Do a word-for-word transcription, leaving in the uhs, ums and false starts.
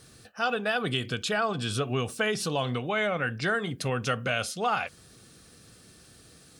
how to navigate the challenges that we'll face along the way on our journey towards our best life.